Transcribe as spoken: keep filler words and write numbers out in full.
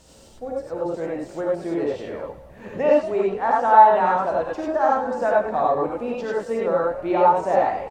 Sports Illustrated swimsuit issue. This week, S I announced that the two thousand seven cover would feature singer Beyonce.